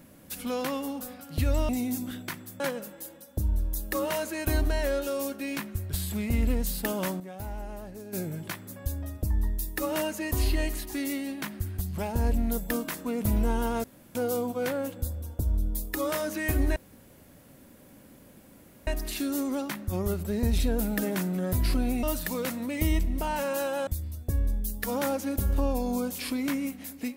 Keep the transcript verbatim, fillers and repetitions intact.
Flow, your name. Was it a melody, the sweetest song I heard? Was it Shakespeare writing a book with not a word? Was it natural or a vision in a dream? Those would meet mine. Was it poetry, the